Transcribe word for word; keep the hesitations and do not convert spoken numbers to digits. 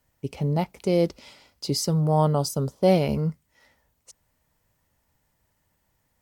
be connected to someone or something